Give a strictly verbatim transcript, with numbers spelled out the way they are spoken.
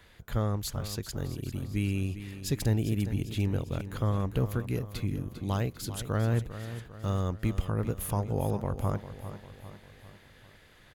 com slash six ninety A D V, six ninety A D V at gmail dot com. Don't forget to like, subscribe, um, be part of it, follow all of our podcasts.